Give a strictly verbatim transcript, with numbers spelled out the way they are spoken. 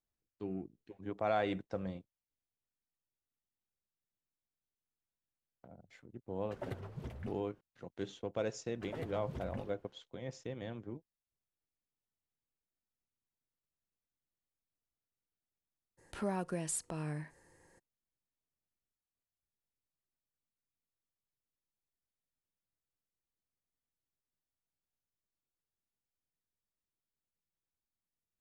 do, do Rio Paraíba também. Ah, show de bola, cara. Pô, João Pessoa parece ser bem legal, cara. É um lugar que eu preciso conhecer mesmo, viu? Progress bar.